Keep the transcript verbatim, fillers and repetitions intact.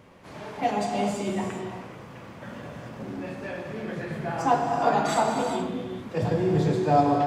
Herras tee siitä. Saat, odot, saat tekin. Tästä viimeisestä aloittaa.